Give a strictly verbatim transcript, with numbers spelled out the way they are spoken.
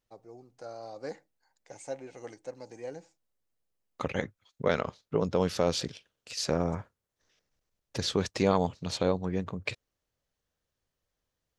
La pregunta B, cazar y recolectar materiales. Correcto. Bueno, pregunta muy fácil. Quizá te subestimamos, no sabemos muy bien con qué.